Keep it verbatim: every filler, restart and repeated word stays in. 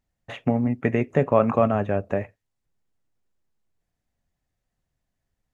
Movie पे देखते हैं कौन कौन आ जाता है।